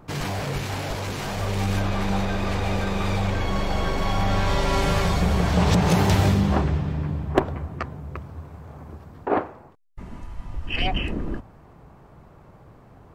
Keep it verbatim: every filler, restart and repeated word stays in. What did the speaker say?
Gente,